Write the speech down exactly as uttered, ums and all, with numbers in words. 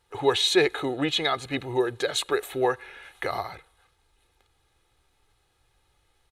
who are sick, who are reaching out to people who are desperate for God.